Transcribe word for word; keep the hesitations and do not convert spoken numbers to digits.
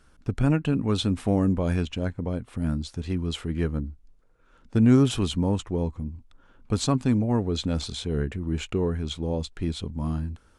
The penitent was informed by his Jacobite friends that he was forgiven. The news was most welcome, but something more was necessary to restore his lost peace of mind.